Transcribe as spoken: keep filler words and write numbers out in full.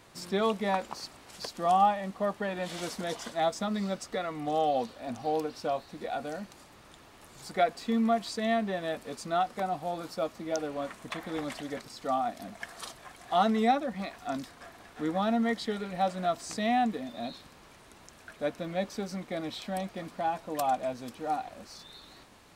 Still get straw incorporated into this mix and have something that's going to mold and hold itself together. If it's got too much sand in it, it's not going to hold itself together, particularly once we get the straw in. On the other hand, we want to make sure that it has enough sand in it that the mix isn't going to shrink and crack a lot as it dries.